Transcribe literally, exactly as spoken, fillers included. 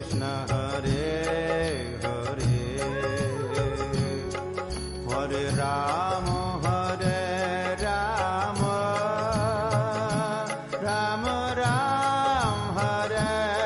Krishna Hare Hare Hare Rama Hare Rama Rama Rama